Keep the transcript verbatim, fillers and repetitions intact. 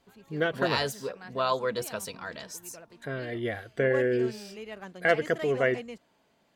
Not for well, as w- while we're discussing artists. Uh, yeah, there's. I have a couple of ideas.